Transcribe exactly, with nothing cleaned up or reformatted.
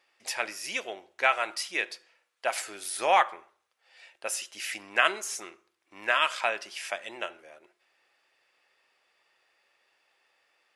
Digitalisierung garantiert dafür sorgen, dass sich die Finanzen nachhaltig verändern werden.